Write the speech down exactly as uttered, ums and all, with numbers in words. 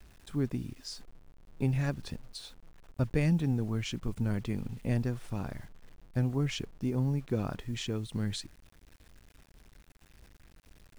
were these: inhabitants, abandon the worship of Nardoun and of fire, and worship the only God who shows mercy.